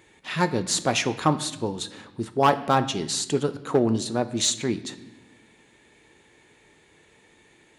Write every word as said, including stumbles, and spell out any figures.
Haggard special constables with white badges stood at the corners of every street.